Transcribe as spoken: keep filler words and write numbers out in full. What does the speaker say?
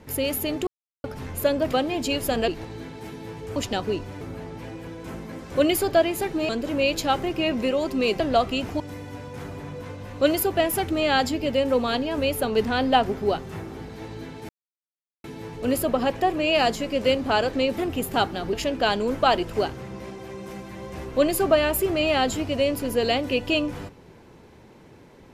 से सिंटो संगठन वन्य जीव संरक्षण घोषणा हुई। उन्नीस सौ तिरसठ में मंत्री में छापे के विरोध में लॉ की उन्नीस सौ पैंसठ में आज ही के दिन रोमानिया में संविधान लागू हुआ। उन्नीस सौ बहत्तर में आज ही के दिन भारत में विधान की स्थापना हुई, कानून पारित हुआ। उन्नीस सौ बयासी में आज ही के दिन स्विट्जरलैंड के किंग